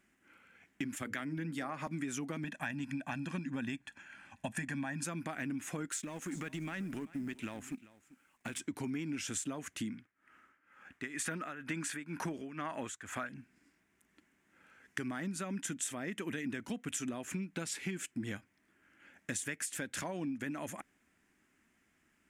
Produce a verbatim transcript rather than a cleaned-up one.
Im vergangenen Jahr haben wir sogar mit einigen anderen überlegt, ob wir gemeinsam bei einem Volkslauf über die Mainbrücken mitlaufen, als ökumenisches Laufteam. Der ist dann allerdings wegen Corona ausgefallen. Gemeinsam zu zweit oder in der Gruppe zu laufen, das hilft mir. Es wächst Vertrauen, wenn auf